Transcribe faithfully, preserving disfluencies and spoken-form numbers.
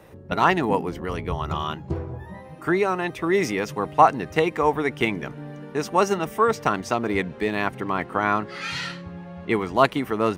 But I knew what was really going on. Creon and Tiresias were plotting to take over the kingdom. This wasn't the first time somebody had been after my crown. It was lucky for those